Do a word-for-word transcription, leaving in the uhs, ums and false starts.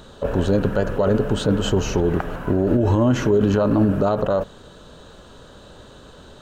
Aposenta, perde quarenta por cento do seu soldo. O, o rancho ele já não dá para